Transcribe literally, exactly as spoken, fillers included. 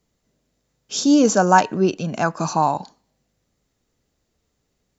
he is a lightweight in alcohol